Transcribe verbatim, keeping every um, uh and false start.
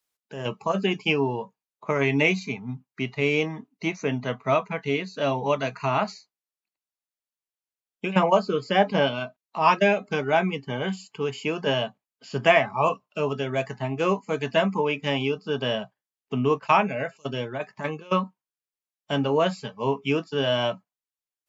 the positive correlation between different properties of order cars. You can also set uh, other parameters to show the style of the rectangle. For example, we can use the blue color for the rectangle and also use the